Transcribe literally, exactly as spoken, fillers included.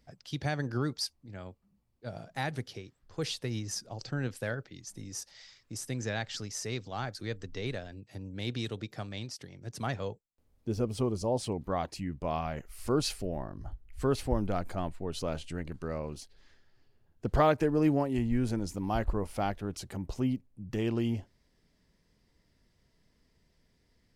keep having groups, you know, uh, advocate, push these alternative therapies, these these things that actually save lives. We have the data, and, and maybe it'll become mainstream. That's my hope. This episode is also brought to you by First Form, firstform.com forward slash Drink It Bros. The product they really want you using is the Micro Factor. It's a complete daily